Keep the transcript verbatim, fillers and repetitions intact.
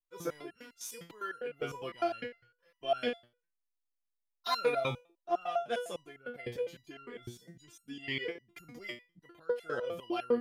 super invisible guy, but I don't know. Uh, that's something to pay attention to, is just the complete departure of the library